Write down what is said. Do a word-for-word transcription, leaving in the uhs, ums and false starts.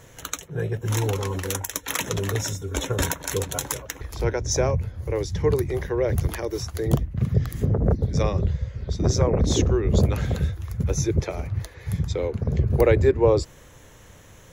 And I get the new one on there. And then this is the return, go back up. So I got this out, but I was totally incorrect on how this thing is on. So this is on with screws, not a zip tie. So what I did was